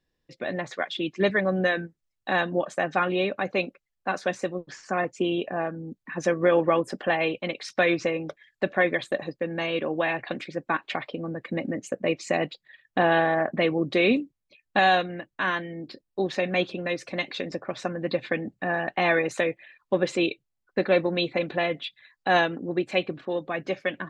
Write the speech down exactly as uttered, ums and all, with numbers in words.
but unless we're actually delivering on them, um, what's their value? I think that's where civil society um, has a real role to play in exposing the progress that has been made, or where countries are backtracking on the commitments that they've said uh, they will do. Um, and also making those connections across some of the different uh, areas. So obviously the Global Methane Pledge um, will be taken forward by different